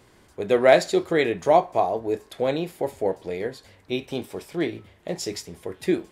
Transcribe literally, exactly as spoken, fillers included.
With the rest, you'll create a drop pile with twenty for four players, eighteen for three, and sixteen for two.